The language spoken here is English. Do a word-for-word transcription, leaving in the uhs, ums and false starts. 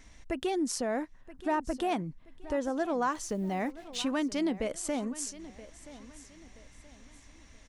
Begin, sir. Begin, Rap sir. again. Begin. There's a little lass in there. She went in a bit since.